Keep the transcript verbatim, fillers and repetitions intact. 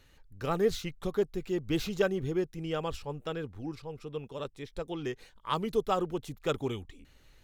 গানের শিক্ষকের থেকে বেশি জানি ভেবে তিনি আমার সন্তানের ভুল সংশোধন করার চেষ্টা করলে আমি তো তার উপর চিৎকার করে উঠি।